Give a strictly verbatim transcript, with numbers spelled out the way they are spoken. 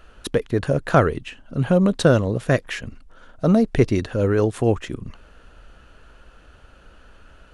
respected her courage and her maternal affection, and they pitied her ill fortune.